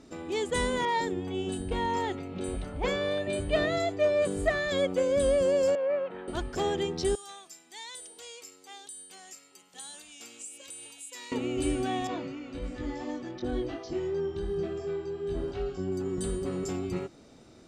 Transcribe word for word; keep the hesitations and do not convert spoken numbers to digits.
Is there any God, any God beside thee? According to all that we have heard without you. Samuel seven twenty-two.